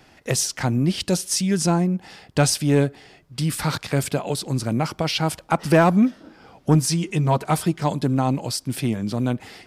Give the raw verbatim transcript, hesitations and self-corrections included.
Es kann nicht das Ziel sein, dass wir die Fachkräfte aus unserer Nachbarschaft abwerben und sie in Nordafrika und im Nahen Osten fehlen, sondern